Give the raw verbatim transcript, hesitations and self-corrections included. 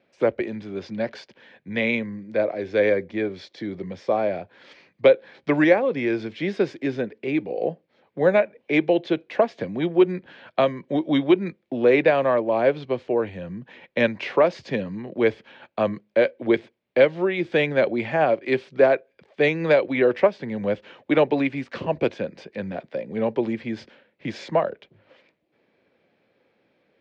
step into this next name that Isaiah gives to the Messiah. But the reality is, if Jesus isn't able, we're not able to trust him. We wouldn't um, we wouldn't lay down our lives before him and trust him with um, with everything that we have if that thing that we are trusting him with, we don't believe he's competent in that thing. We don't believe he's he's smart.